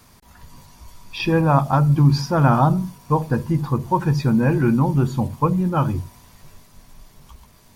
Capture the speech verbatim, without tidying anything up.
Sheila Abdus Salaam porte à titre professionnel le nom de son premier mari.